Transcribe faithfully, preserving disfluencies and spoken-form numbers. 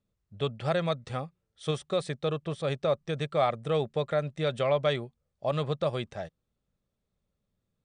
ଦୁଧ୍ୱାରେ ମଧ୍ୟ ଶୁଷ୍କ ଶୀତଋତୁ ସହିତ ଅତ୍ୟଧିକ ଆର୍ଦ୍ର ଉପକ୍ରାନ୍ତୀୟ ଜଳବାୟୁ ଅନୁଭୂତ ହୋଇଥାଏ ।